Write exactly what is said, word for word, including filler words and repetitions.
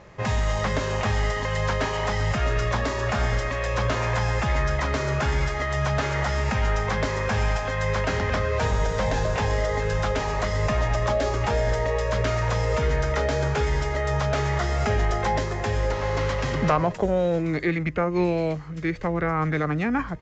Vamos con el invitado de esta hora de la mañana.